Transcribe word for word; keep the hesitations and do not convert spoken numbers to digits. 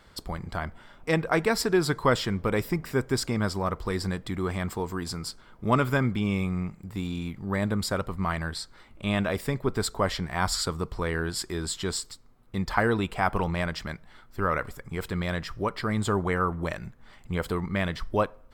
this point in time. And I guess it is a question, but I think that this game has a lot of plays in it due to a handful of reasons. One of them being the random setup of miners. And I think what this question asks of the players is just entirely capital management throughout everything. You have to manage what drains are where, when. And you have to manage what